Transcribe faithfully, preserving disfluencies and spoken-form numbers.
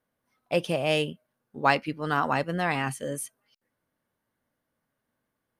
aka white people not wiping their asses.